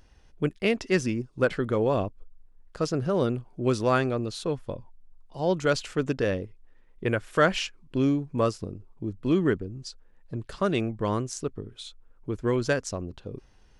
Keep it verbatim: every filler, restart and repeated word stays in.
When Aunt Izzie let her go up, Cousin Helen was lying on the sofa, all dressed for the day, in a fresh blue muslin with blue ribbons and cunning bronze slippers with rosettes on the toes.